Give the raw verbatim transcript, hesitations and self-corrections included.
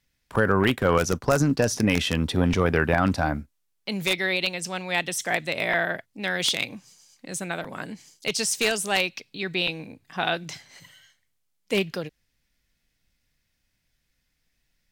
Puerto Rico is a pleasant destination to enjoy their downtime. Invigorating is one way I describe the air. Nourishing is another one. It just feels like you're being hugged. They'd go to